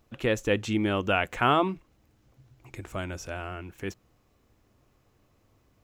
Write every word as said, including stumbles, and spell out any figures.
podcast at gmail dot com. You can find us on Facebook.